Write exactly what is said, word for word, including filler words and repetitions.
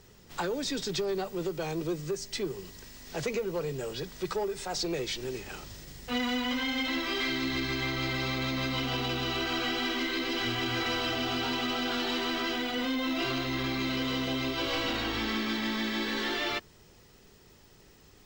I always used to join up with the band with this tune. I think everybody knows it. We call it Fascination, anyhow.